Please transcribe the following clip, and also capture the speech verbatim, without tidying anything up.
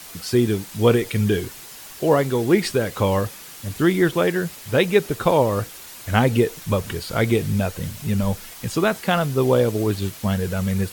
and see to what it can do. Or I can go lease that car, and three years later, they get the car, and I get bupkis. I get nothing, you know. And so that's kind of the way I've always explained it. I mean, it's